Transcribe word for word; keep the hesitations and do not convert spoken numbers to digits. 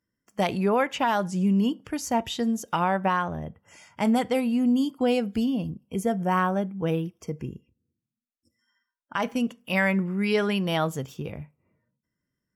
that your child's unique perceptions are valid and that their unique way of being is a valid way to be. I think Erin really nails it here.